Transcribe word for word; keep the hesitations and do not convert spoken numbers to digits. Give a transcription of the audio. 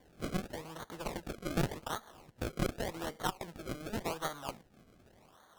La investigació científica es pot orientar en dirigir el del món.